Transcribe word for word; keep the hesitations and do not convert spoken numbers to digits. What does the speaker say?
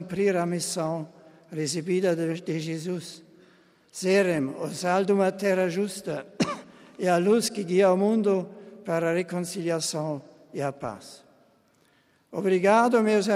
pris ramissant recebida de, de Jesus. Serem, o sal uma terra justa, e a luz que guia o mundo para a reconciliação e a paz. Obrigado, meus